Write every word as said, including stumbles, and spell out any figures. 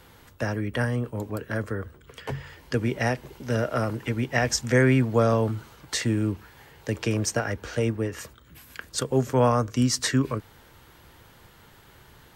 battery dying or whatever. The react the um it reacts very well to the games that I play with. So overall, these two are